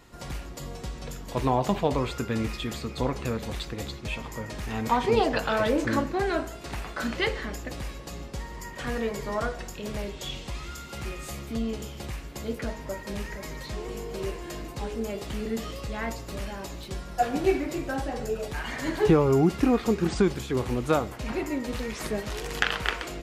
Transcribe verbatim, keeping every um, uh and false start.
Гол нь олон followersтэй байна гэдэг чинь ерөөсө зураг тавиал болчдаг ажил биш байхгүй юу? Олон яг энэ компаниуд контент хардаг. Та нарын зураг, image, стил, makeup бол makeup чинь тэгээд олон яг гэрэл яаж зураг авч чинь. Миний бэлэг даасаа үе. Йоо, өдөр болгон төрсөн өдөр шиг байна. За. Тэгээд ингэж ирсэн.